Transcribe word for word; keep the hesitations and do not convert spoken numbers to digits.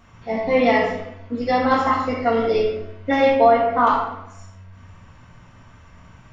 Appearance: musical noise action comedy "Playboy Talks".